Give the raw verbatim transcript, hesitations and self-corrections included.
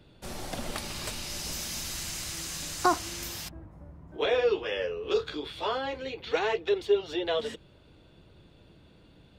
Oh. Well, well, look who finally dragged themselves in out of the...